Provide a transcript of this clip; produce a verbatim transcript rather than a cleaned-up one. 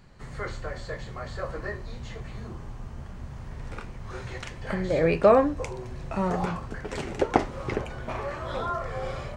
First dissection myself, and then each of you will get to dissect. And there we go. Um,